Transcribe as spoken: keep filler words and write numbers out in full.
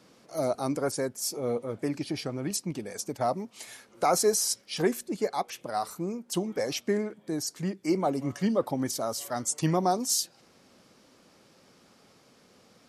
äh, andererseits äh, belgische Journalisten geleistet haben, dass es schriftliche Absprachen zum Beispiel des Kli- ehemaligen Klimakommissars Franz Timmermans